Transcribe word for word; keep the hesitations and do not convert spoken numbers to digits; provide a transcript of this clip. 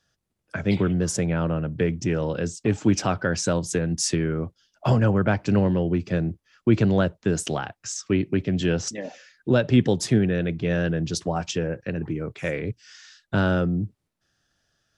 I think we're missing out on a big deal as if we talk ourselves into, oh no, we're back to normal. We can, we can let this lax. We, we can just yeah. let people tune in again and just watch it and it'll be okay. Um,